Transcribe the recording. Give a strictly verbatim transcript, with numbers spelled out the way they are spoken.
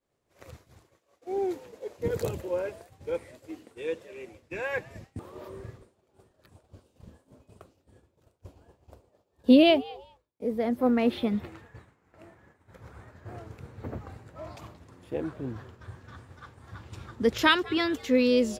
Okay, my boys. Look, you see the dirt already. Dirt! Here is the information. Champion. The champion tree is